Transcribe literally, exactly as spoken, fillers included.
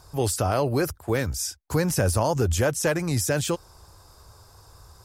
style with Quince. Quince has all the jet-setting essential